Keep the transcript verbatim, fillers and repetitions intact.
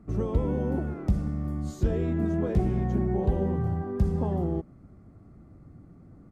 Throw Satan's waging war.